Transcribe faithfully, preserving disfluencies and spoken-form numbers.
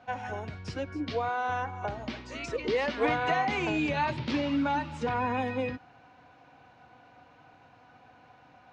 Slipping wild. So every day I spend my time